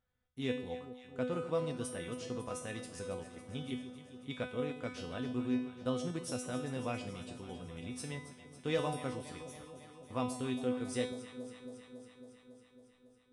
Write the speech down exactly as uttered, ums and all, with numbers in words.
и эклог, которых вам недостает, чтобы поставить в заголовке книги, и которые, как желали бы вы, должны быть составлены важными и титулованными лицами, то я вам укажу средства. Вам стоит только взять